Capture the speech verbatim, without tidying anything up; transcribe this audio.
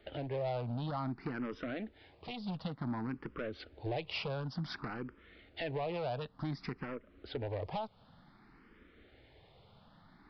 under our neon piano sign, please do take a moment to press like, share, and subscribe. And while you're at it, please check out some of our past